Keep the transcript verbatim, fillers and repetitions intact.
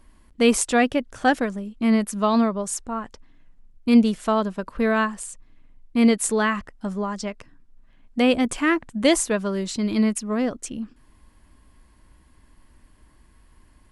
They strike it cleverly in its vulnerable spot, in default of a cuirass, in its lack of logic. They attacked this revolution in its royalty.